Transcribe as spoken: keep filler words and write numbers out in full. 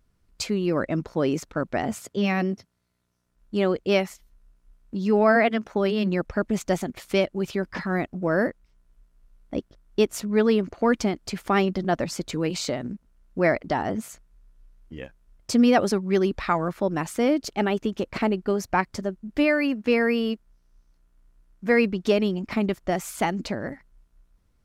to your employee's purpose. And, you know, if you're an employee and your purpose doesn't fit with your current work, like, it's really important to find another situation where it does. Yeah. To me, that was a really powerful message. And I think it kind of goes back to the very, very, very beginning and kind of the center